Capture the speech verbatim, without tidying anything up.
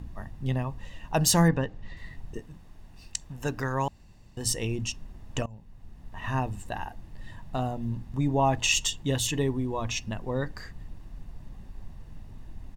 you know? I'm sorry, but the girl this age don't have that. Um, we watched, yesterday we watched Network.